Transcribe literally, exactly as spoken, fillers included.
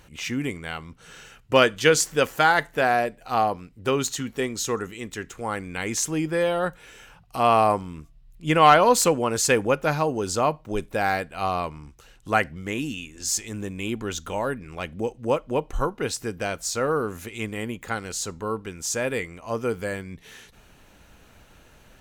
shooting them. But just the fact that um, those two things sort of intertwine nicely there. Um, you know, I also want to say, what the hell was up with that, um, like, maze in the neighbor's garden? Like, what, what, what purpose did that serve in any kind of suburban setting other than...